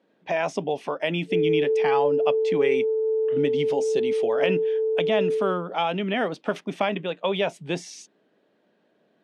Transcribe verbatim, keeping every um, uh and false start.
passable for anything you need a town up to a medieval city for. And again, for uh, Numenera, it was perfectly fine to be like, oh yes, this